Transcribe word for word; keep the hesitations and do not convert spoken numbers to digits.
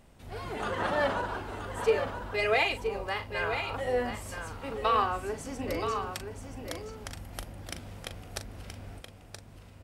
Still, been away, still that, been away, still that. It's been marvellous, isn't it? Marvellous, isn't it?